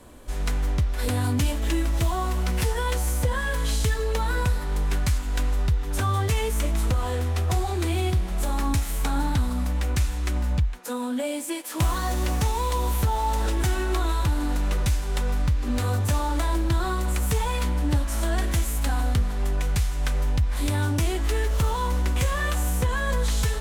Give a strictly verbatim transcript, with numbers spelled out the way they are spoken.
Rien n'est plus beau que ce chemin. Dans les étoiles, on est enfin. Dans les étoiles, on vole loin. Main dans la main, c'est notre destin. Rien n'est plus beau que ce